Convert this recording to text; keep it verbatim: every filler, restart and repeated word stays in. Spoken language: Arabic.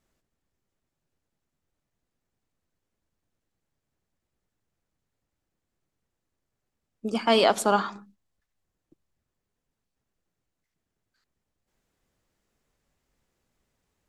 دي حقيقة بصراحة.